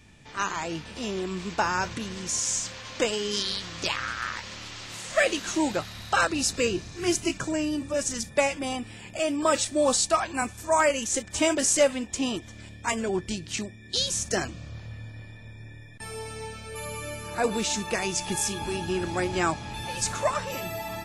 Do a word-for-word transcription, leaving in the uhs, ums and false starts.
I am Bobby Spade. Freddy Krueger, Bobby Spade, Mister Clean versus Batman, and much more starting on Friday, September seventeenth. I know D Q Eastern. I wish you guys could see Wade Needham right now. He's crying.